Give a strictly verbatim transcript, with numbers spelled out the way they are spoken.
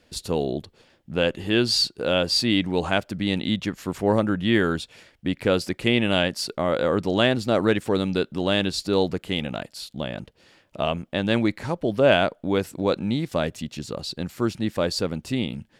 is told that his uh, seed will have to be in Egypt for four hundred years because the Canaanites, are, or the land is not ready for them, that the land is still the Canaanites' land. Um, and then we couple that with what Nephi teaches us in First Nephi seventeen,